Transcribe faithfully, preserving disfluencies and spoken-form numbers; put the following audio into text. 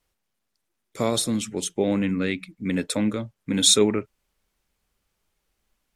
Parsons was born in Lake Minnetonka, Minnesota.